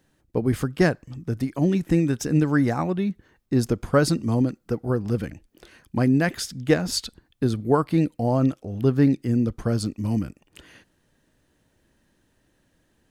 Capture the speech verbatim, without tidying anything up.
But we forget that the only thing that's in the reality is the present moment that we're living. My next guest is working on living in the present moment.